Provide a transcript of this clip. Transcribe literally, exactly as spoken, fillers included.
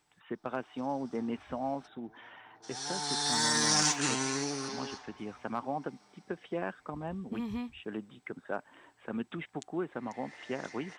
séparation ou des naissances. Ou... Et ça, c'est quand même, comment je peux dire, ça me rend un petit peu fière quand même. Oui, mm-hmm. je le dis comme ça. Ça me touche beaucoup et ça me rend fière, oui.